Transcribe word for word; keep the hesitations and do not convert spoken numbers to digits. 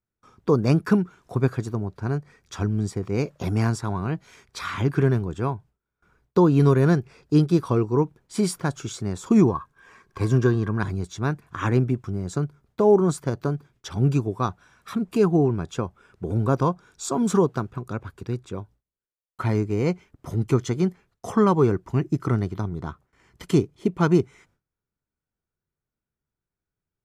또 냉큼 고백하지도 못하는 젊은 세대의 애매한 상황을 잘 그려낸 거죠. 또 이 노래는 인기 걸그룹 시스타 출신의 소유와 대중적인 이름은 아니었지만 알앤비 분야에선 떠오르는 스타였던 정기고가 함께 호흡을 맞춰 뭔가 더 썸스러웠다는 평가를 받기도 했죠. 가요계의 본격적인 콜라보 열풍을 이끌어내기도 합니다. 특히 힙합이